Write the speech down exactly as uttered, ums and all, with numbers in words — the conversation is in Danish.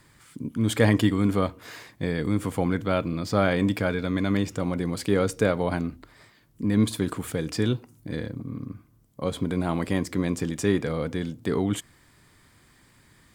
nu skal han kigge udenfor, øh, uden for Formel et-verdenen, og så er IndyCar det, der minder mest om, og det er måske også der, hvor han nemmest vil kunne falde til. Øh, også med den her amerikanske mentalitet, og det, det old